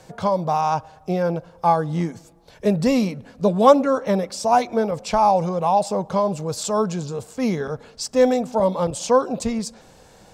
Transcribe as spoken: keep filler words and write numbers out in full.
come by in our youth. Indeed, the wonder and excitement of childhood also comes with surges of fear stemming from uncertainties